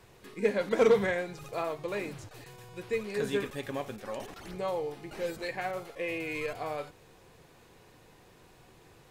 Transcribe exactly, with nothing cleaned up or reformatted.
Yeah, Metal Man's uh, blades. The thing is, because you can pick them up and throw them? No, because they have a uh,